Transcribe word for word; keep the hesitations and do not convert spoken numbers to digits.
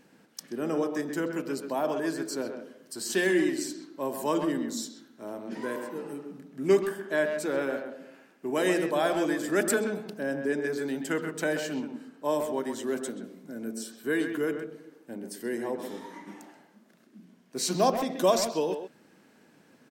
If you don't know what the Interpreter's Bible is, it's a it's a series of volumes um, that look at uh, the way the Bible is written, and then there's an interpretation of what is written. And it's very good, and it's very helpful. The Synoptic Gospel